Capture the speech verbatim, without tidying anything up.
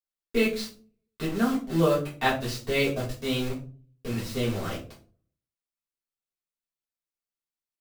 Higgs did not look at the state of things in the same light.